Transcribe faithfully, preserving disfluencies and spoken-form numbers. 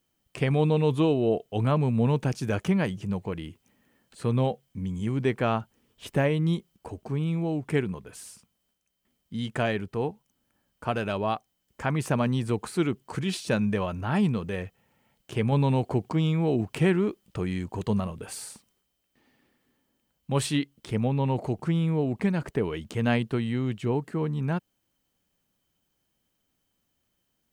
獣の像を拝む者たちだけが生き残り、その右腕か額に刻印を受けるのです。言い換えると、彼らは神様に属するクリスチャンではないので、獣の刻印を受けるということなのです。もし獣の刻印を受けなくてはいけないという状況になって、